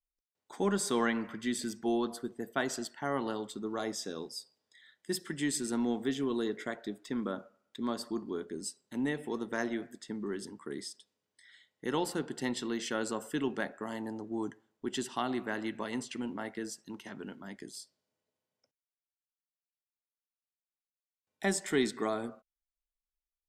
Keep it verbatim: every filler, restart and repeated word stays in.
Quarter-sawing produces boards with their faces parallel to the ray cells. This produces a more visually attractive timber to most woodworkers, and therefore the value of the timber is increased. It also potentially shows off fiddleback grain in the wood, which is highly valued by instrument makers and cabinet makers. As trees grow,